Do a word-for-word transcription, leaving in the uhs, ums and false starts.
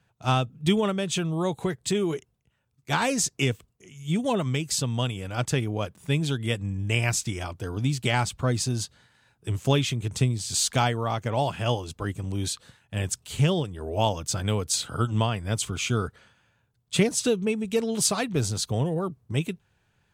Uh, do want to mention real quick, too, guys, if you want to make some money, and I'll tell you what, things are getting nasty out there with these gas prices. Inflation continues to skyrocket. All hell is breaking loose, and it's killing your wallets. I know it's hurting mine, that's for sure. Chance to maybe get a little side business going or make it